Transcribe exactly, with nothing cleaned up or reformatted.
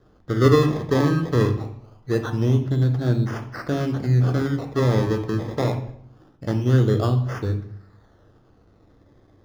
The little stone church, which Nathan attends, stands in the same square with his shop, and nearly opposite,